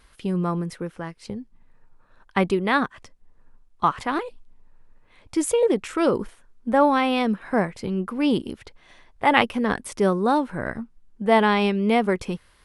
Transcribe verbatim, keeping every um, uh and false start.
Few moments' reflection. I do not. Ought I? To say the truth, though I am hurt and grieved, that I cannot still love her, that I am never to